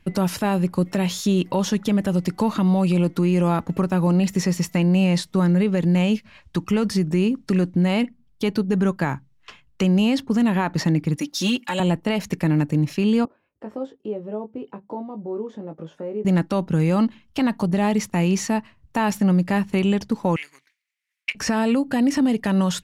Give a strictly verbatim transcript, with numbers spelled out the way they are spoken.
το αυθάδικο, τραχή, όσο και μεταδοτικό χαμόγελο του ήρωα που πρωταγωνίστησε στις ταινίες του Ανρί Βερνέιγ, του Κλοντ Ζιντί, του Λοτνέρ και του Ντεμπροκά. Ταινίες που δεν αγάπησαν οι κριτικοί, αλλά λατρεύτηκαν ανά την Ιφίλιο, καθώς η Ευρώπη ακόμα μπορούσε να προσφέρει δυνατό προϊόν και να κοντράρει στα ίσα τα αστυνομικά θρίλερ του Χόλιγουντ. Εξάλλου, κανείς Αμερικανός